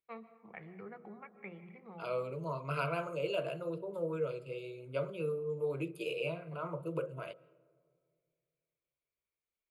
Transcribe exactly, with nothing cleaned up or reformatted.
Ừm, bệnh tụi nó cũng mắc tiền thấy mồ. Ừ, đúng rồi, mà thật ra mình nghĩ là đã nuôi thú nuôi rồi thì giống như nuôi đứa trẻ á, nó mà cứ bệnh hoạn